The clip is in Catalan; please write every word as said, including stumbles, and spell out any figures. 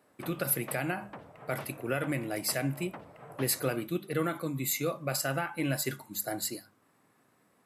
A l'esclavitud africana, particularment l'Aishanti, l'esclavitud era una condició basada en la circumstància.